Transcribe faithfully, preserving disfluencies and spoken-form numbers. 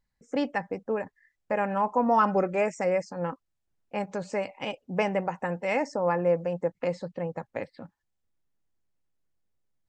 frita, fritura, pero no como hamburguesa y eso, no. Entonces, eh, venden bastante eso, vale veinte pesos, treinta pesos.